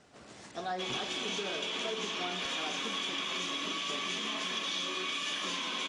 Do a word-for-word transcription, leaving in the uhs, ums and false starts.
And I actually did the basic one, and I couldn't take it.